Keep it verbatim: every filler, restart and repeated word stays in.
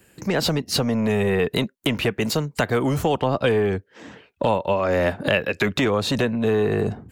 mere som en, som en, øh, en, en Pierre Benson, der kan udfordre, øh, og, og er, er dygtig også i den, øh,